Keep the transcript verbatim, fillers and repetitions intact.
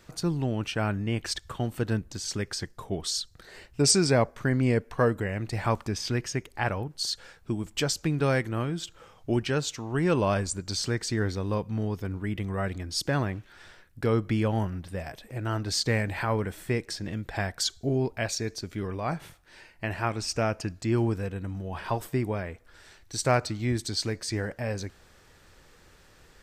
To launch our next Confident Dyslexic course. This is our premier program to help dyslexic adults who have just been diagnosed or just realize that dyslexia is a lot more than reading, writing, and spelling, go beyond that and understand how it affects and impacts all assets of your life and how to start to deal with it in a more healthy way, to start to use dyslexia as a